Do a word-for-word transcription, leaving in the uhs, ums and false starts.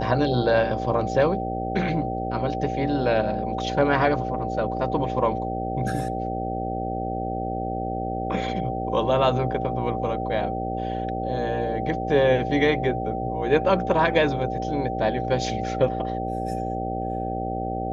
امتحان الفرنساوي. عملت فيه ال- ما كنتش فاهم اي حاجه في الفرنساوي، كنت هكتب بالفرنكو. والله العظيم كتبت بالفرنكو يا عم. آه، جبت فيه جيد جدا، وديت اكتر حاجه اثبتت لي ان التعليم فاشل بصراحه.